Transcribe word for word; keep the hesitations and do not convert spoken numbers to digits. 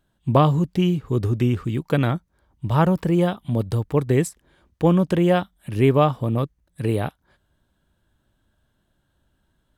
ᱵᱟᱦᱩᱛᱤ ᱦᱩᱫᱽᱦᱩᱫᱤ ᱦᱩᱭᱩᱜ ᱠᱟᱱᱟ ᱵᱷᱟᱨᱚᱛ ᱨᱮᱭᱟᱜ ᱢᱚᱫᱽᱫᱷᱚᱯᱨᱚᱫᱮᱥ ᱯᱚᱱᱚᱛ ᱨᱮᱭᱟᱜ ᱨᱮᱣᱟ ᱦᱚᱱᱚᱛ ᱨᱮᱭᱟᱜ